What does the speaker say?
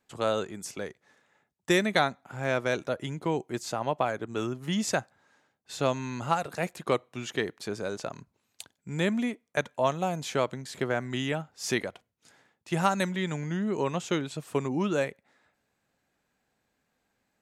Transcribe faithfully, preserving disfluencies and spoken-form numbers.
strukturerede indslag. Denne gang har jeg valgt at indgå et samarbejde med Visa, som har et rigtig godt budskab til os alle sammen. Nemlig, at online shopping skal være mere sikkert. De har nemlig nogle nye undersøgelser fundet ud af,